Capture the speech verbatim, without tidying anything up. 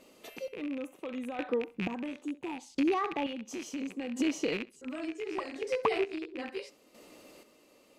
I mnóstwo lizaków. Bubble tea też. Ja daję dziesięć na dziesięć. Wolicie żelki czy pianki? Napisz